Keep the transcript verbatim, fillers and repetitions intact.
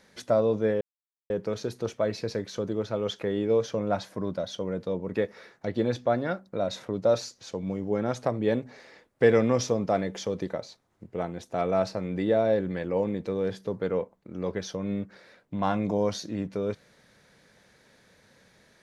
gustado de, de todos estos países exóticos a los que he ido son las frutas, sobre todo, porque aquí en España las frutas son muy buenas también, pero no son tan exóticas. En plan, está la sandía, el melón y todo esto, pero lo que son mangos y todo